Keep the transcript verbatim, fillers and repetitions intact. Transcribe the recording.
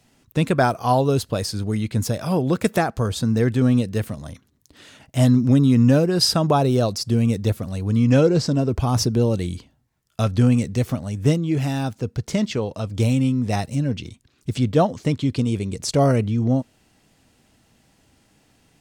Think about all those places where you can say, oh, look at that person. They're doing it differently. And when you notice somebody else doing it differently, when you notice another possibility of doing it differently, then you have the potential of gaining that energy. If you don't think you can even get started, you won't.